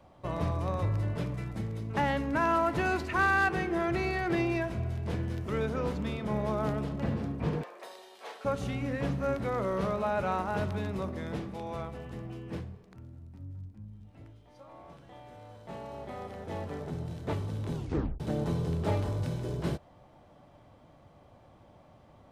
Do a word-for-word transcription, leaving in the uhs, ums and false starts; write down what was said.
And now just having her near me thrills me more, 'cause she is the girl that I've been looking for.